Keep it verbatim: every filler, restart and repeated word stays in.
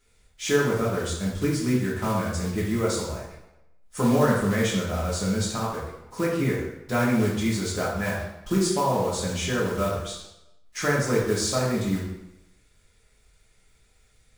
Share with others, and please leave your comments and give us a like. For more information about us and this topic, click here, dining with jesus dot net. Please follow us and share with others. Translate this site into you.